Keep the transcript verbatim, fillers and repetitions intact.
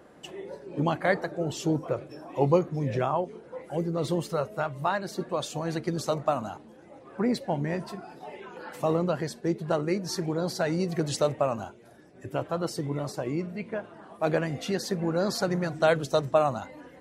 e uma carta consulta ao Banco Mundial, onde nós vamos tratar várias situações aqui no estado do Paraná, principalmente falando a respeito da Lei de Segurança Hídrica do estado do Paraná. É tratar da segurança hídrica para garantir a segurança alimentar do estado do Paraná.